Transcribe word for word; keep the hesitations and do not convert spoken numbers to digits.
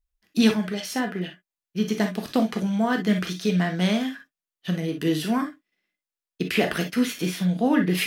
irremplaçable. Il était important pour moi d'impliquer ma mère, j'en avais besoin. Et puis après tout, c'était son rôle de